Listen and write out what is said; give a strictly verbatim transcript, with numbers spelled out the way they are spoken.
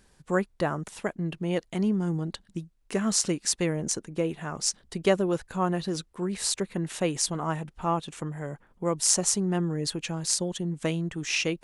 Breakdown threatened me at any moment. The ghastly experience at the gatehouse, together with Carnetta's grief-stricken face when I had parted from her, were obsessing memories which I sought in vain to shake